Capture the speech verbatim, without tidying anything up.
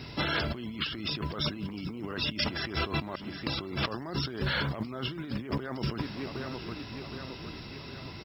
появившиеся в последние дни в российских средствах массовой информации, обнажили две прямо, две прямо, две прямо